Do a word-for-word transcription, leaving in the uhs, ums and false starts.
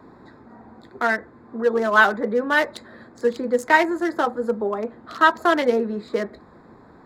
aren't really allowed to do much. So she disguises herself as a boy, hops on a Navy ship,